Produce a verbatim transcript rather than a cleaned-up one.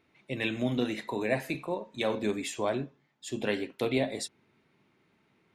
En el mundo discográfico y audiovisual, su trayectoria es